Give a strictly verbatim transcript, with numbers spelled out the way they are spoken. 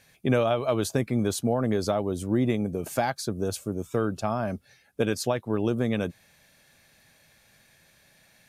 you know, I, I was thinking this morning as I was reading the facts of this for the third time, that it's like we're living in a